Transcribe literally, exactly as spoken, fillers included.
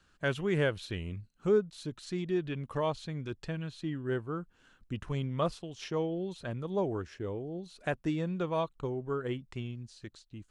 As we have seen, Hood succeeded in crossing the Tennessee River between Muscle Shoals and the Lower Shoals at the end of October eighteen sixty-five.